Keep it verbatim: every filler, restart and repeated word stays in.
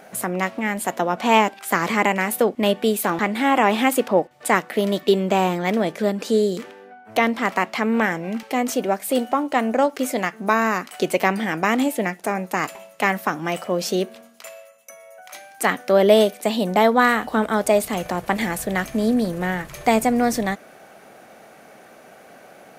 สำนักงานสัตวแพทย์สาธารณสุขในปี สองพันห้าร้อยห้าสิบหก จากคลินิกดินแดงและหน่วยเคลื่อนที่การผ่าตัดทำหมันการฉีดวัคซีนป้องกันโรคพิษสุนัขบ้ากิจกรรมหาบ้านให้สุนัขจรจัดการฝังไมโครชิปจากตัวเลขจะเห็นได้ว่าความเอาใจใส่ต่อปัญหาสุนัขนี้มีมากแต่จำนวนสุนัข